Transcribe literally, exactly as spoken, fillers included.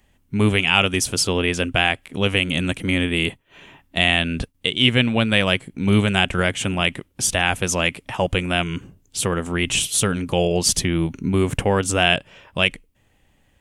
moving out of these facilities and back living in the community. And even when they like move in that direction, like staff is like helping them sort of reach certain goals to move towards that. Like